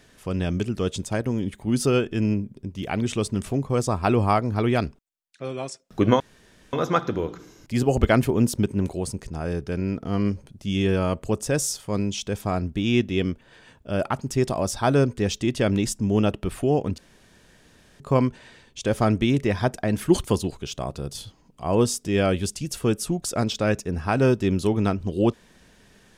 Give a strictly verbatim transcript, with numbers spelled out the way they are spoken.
von der Mitteldeutschen Zeitung. Ich grüße in die angeschlossenen Funkhäuser. Hallo Hagen, hallo Jan. Hallo Lars. Guten Morgen aus Magdeburg. Diese Woche begann für uns mit einem großen Knall, denn ähm, der Prozess von Stefan B., dem äh, Attentäter aus Halle, der steht ja im nächsten Monat bevor. Und komm, Stefan B., der hat einen Fluchtversuch gestartet aus der Justizvollzugsanstalt in Halle, dem sogenannten Rot.